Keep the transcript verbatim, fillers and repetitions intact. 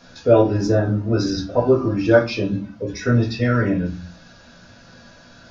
Spelled his end was his public rejection of Trinitarianism.